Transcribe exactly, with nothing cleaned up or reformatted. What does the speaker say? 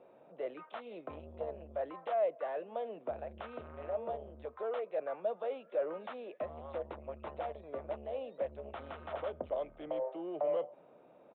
Deliki, vegan, valid diet, almond, balaki, cinnamon, chocolate, namavai, karungi, ऐसी छोटी मोटी गाड़ी में मैं नहीं बैठूंगी। अबे जानती नहीं तू हूँ मैं